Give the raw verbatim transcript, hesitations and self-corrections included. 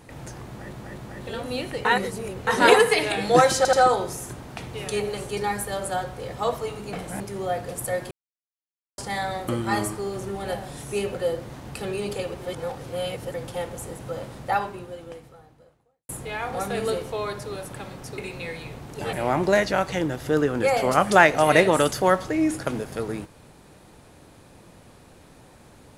You know, music. I, music. Uh-huh. Music. More shows. Yeah. Getting getting ourselves out there. Hopefully we can do like a circuit towns and mm-hmm. high schools. We want to be able to communicate with you know, different campuses, but that would be really, really fun. But yeah, I would say look forward to us coming to it near you. Yeah. You know, I'm glad y'all came to Philly on this yes. tour. I'm like, oh, yes. they go to tour. Please come to Philly.